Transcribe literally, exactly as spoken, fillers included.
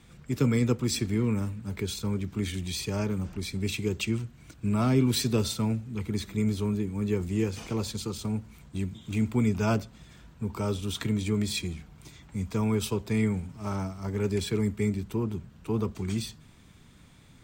e também da Polícia Civil, né, na questão de Polícia Judiciária, na Polícia Investigativa, na elucidação daqueles crimes onde, onde havia aquela sensação de, de impunidade no caso dos crimes de homicídio. Então eu só tenho a agradecer o empenho de todo, toda a polícia,